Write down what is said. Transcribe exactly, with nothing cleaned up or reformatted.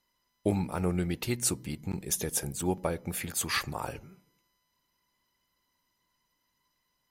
Um Anonymität zu bieten, ist der Zensurbalken viel zu schmal.